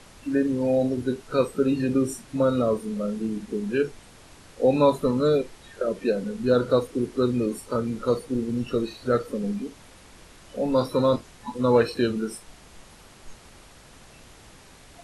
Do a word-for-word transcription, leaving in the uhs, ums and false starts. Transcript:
bilemiyorum, o andaki kasları iyice de ısıtman lazım bence ilk önce. Ondan sonra şey yap yani, diğer kas gruplarını da ısıt, hangi kas grubunu çalışacaksan önce. Ondan sonra ona başlayabilirsin.